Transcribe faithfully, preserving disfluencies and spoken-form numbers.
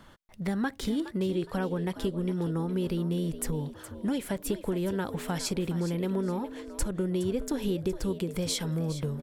Thamaki nĩ irio ikoragwo na kĩguni mũno mĩĩrĩ-inĩ itũ, no ibatie kũrĩo na ũbacĩrĩri mũnene mũno tondũ nĩ irĩ tũhĩndĩ tũngĩtheca mũndũ.